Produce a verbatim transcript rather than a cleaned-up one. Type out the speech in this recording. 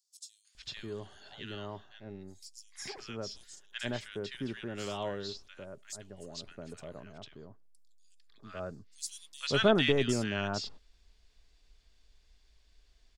too, you know, and so that's an extra two to three hundred dollars that I don't want to spend if I don't have to. But I spent a day doing that.